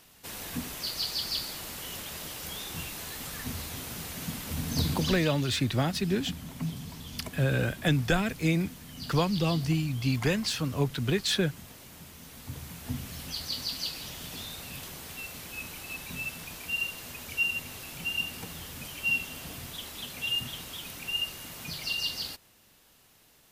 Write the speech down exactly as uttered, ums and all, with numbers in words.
Een compleet andere situatie dus. Uh, en daarin kwam dan die, die wens van ook de Britse